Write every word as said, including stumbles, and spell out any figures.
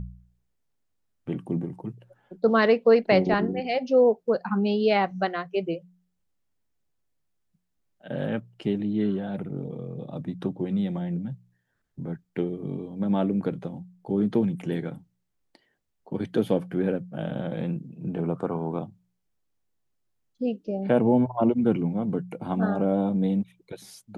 बिल्कुल बिल्कुल। तुम्हारे कोई तो पहचान में है जो को- हमें ये ऐप बना के दे? ऐप के लिए यार अ, अभी तो कोई नहीं है माइंड में, बट मैं मालूम करता हूँ, कोई तो निकलेगा। कोई तो सॉफ्टवेयर डेवलपर होगा। ठीक है। खैर वो मैं मालूम कर लूंगा, बट हमारा हाँ। Main focus